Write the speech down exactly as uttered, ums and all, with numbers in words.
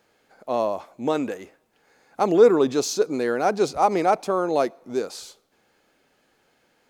uh, Monday. I'm literally just sitting there, and I just, I mean, I turn like this.